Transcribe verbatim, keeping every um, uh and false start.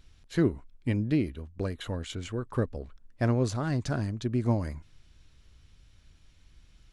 Two, indeed, of Blake's horses were crippled, and it was high time to be going.